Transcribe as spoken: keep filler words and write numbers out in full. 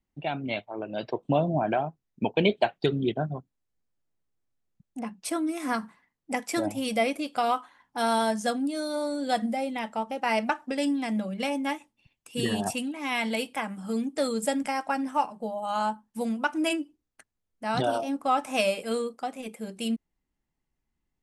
cái âm nhạc hoặc là nghệ thuật mới ngoài đó, một cái nét đặc trưng gì đó thôi. Đặc trưng ấy hả? Đặc trưng Dạ. thì đấy thì có ờ, giống như gần đây là có cái bài Bắc Bling là nổi lên đấy. Thì Dạ. chính là lấy cảm hứng từ dân ca quan họ của vùng Bắc Ninh. Đó thì Dạ. em có thể ừ có thể thử tìm